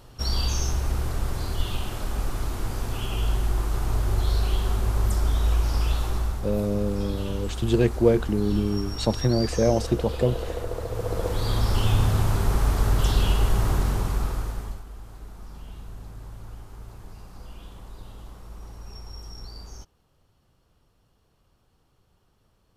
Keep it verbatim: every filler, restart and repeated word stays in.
Euh, je te dirais que, ouais, que le, le s'entraîner en extérieur, en street workout.